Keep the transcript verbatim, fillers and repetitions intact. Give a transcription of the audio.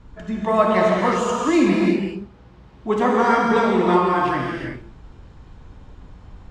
The broadcast of her screaming with her mind blown about my dream.